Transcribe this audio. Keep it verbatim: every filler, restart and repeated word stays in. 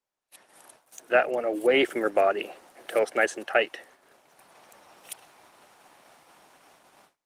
that one away from your body until it's nice and tight.